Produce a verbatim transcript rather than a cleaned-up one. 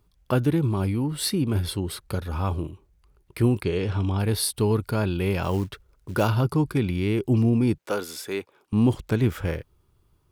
कदरे मायूसी महसूस कर रहा हूँ क्योंकि हमारे स्टोर का लेआउट ग्राहकों के लिए उमूमी तर्ज से मुख्तलिफ है।